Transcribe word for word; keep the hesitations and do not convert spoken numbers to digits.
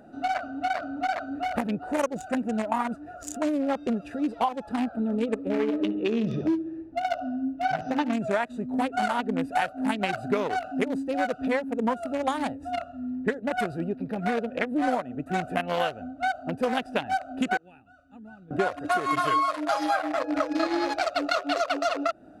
have incredible strength in their arms, swinging up in the trees all the time from their native area in Asia. Siamese are actually quite monogamous as primates go. They will stay with a pair for the most of their lives. Here at MetroZoo, you can come hear them every morning between ten and eleven. Until next time, keep it wild. I'm Ron McGill for Curious Zoo.